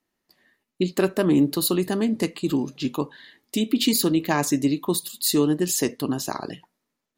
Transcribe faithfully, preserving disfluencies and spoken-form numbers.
Il trattamento solitamente è chirurgico, tipici sono i casi di ricostruzione del setto nasale.